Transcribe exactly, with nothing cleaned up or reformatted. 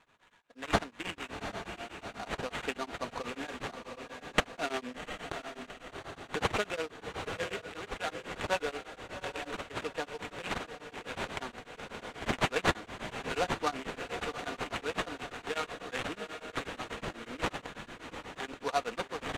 nation building the freedom from colonialism. Um, the struggle, the Islamic struggle against Ethiopian occupation situation. The last one is the Ethiopian situation, which they are ready, and who have an opposition